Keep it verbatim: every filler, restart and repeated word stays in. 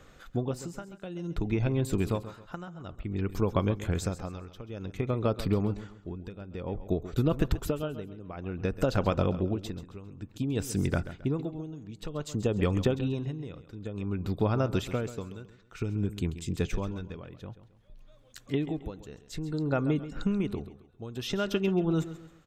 뭔가 스산이 깔리는 독의 향연 속에서 하나하나 비밀을 풀어가며 결사 단어를 처리하는 쾌감과 두려움은 온데간데 없고 눈앞에 독사가를 내미는 마녀를 냈다 잡아다가 목을 치는 그런 느낌이었습니다. 이런 거 보면 위쳐가 진짜 명작이긴 했네요. 등장인물 누구 하나도 싫어할 수 없는 그런 느낌 진짜 좋았는데 말이죠. 일곱 번째, 친근감 및 흥미도. 먼저 신화적인 부분은